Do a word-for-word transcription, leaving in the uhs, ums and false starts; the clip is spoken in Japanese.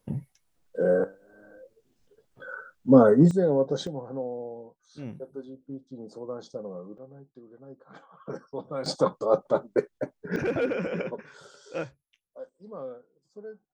えー、まあ以前私もあの、うん、チャット ジーピーティー に相談したのが占いって売れないかな相談したことあったんで今それ